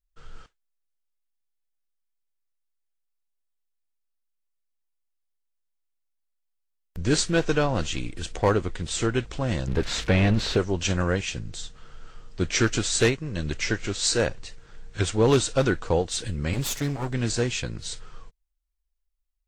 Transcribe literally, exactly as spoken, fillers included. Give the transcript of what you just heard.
This methodology is part of a concerted plan that spans several generations. The Church of Satan and the Church of Set, as well as other cults and mainstream organizations,